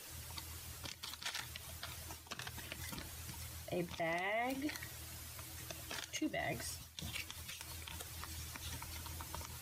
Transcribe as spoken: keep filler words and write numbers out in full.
a bag, two bags